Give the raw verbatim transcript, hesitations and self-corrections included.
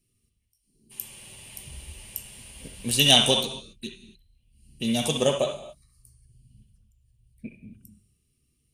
Mesti nyangkut, yang nyangkut berapa?